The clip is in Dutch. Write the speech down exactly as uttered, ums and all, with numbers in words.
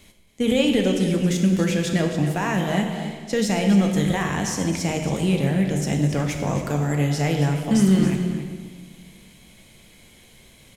De reden dat de jonge snoeper zo snel kon varen zou zijn omdat de raas, en ik zei het al eerder, dat zijn de dwarsbalken waar de zeilen vastgemaakt. Mm-hmm.